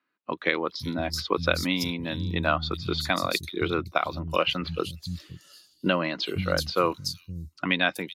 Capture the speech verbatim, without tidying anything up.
okay, what's next? What's that mean? And, you know, so it's just kind of like there's a thousand questions, but no answers, right? So, I mean, I think